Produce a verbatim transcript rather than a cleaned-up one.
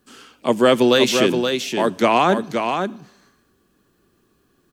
of Revelation, of Revelation are God, are God